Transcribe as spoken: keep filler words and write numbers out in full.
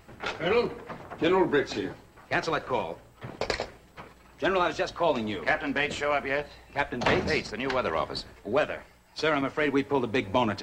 Colonel, General Briggs here. Cancel that call. General, I was just calling you. Captain Bates show up yet? Captain Bates? Bates, the new weather officer. Weather. Sir, I'm afraid we pulled a big boner